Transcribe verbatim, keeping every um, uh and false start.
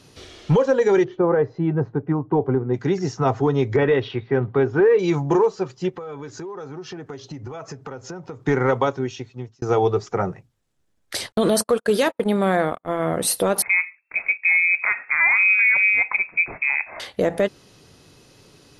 Можно ли говорить, что в России наступил топливный кризис на фоне горящих эн пэ зэ и вбросов типа вэ эс о разрушили почти двадцать процентов перерабатывающих нефтезаводов страны? Ну, насколько я понимаю, ситуация... И опять...